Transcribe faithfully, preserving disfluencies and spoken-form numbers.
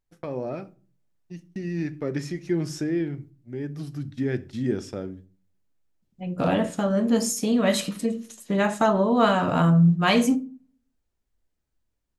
falar e que parecia que iam ser medos do dia a dia, sabe? Agora, falando assim, eu acho que você já falou a, a mais